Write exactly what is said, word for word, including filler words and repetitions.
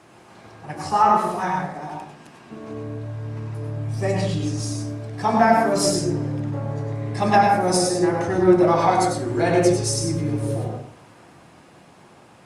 And a cloud of fire, God. Thank you, Jesus. Come back for us soon. Come back for us soon. I pray, Lord, that our hearts will be ready to receive you in full.